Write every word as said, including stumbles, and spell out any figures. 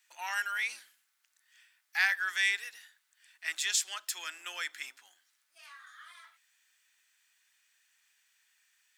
ornery, aggravated, and just want to annoy people.